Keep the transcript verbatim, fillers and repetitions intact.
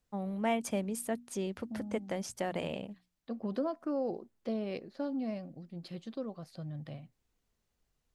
정말 재밌었지. 어, 풋풋했던 시절에. 또 고등학교 때 수학여행 우린 제주도로 갔었는데.